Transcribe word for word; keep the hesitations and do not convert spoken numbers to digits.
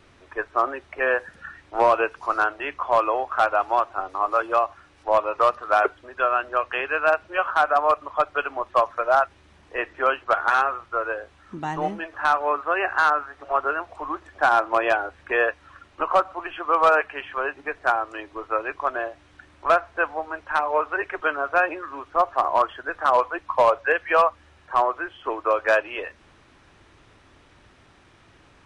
کسانی که وارد کننده کالا و خدمات هن، حالا یا واردات رسمی دارن یا غیر رسمی، یا خدمات میخواد بره مسافرت، احتیاج به ارز داره. بله. دومین تقاضای ارزی که ما داریم خروج سرمایه است که میخواد پولشو ببره کشور دیگه سرمایه گذاری کنه. و سومین تقاضایی که به نظر این روزها فعال شده تقاضای کاذب یا تقاضای سوداگریه.